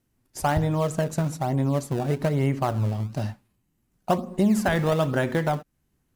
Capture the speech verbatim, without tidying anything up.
Sine inverse x and sine inverse Y का यही formula होता है। अब इन साइड वाला ब्रैकेट आप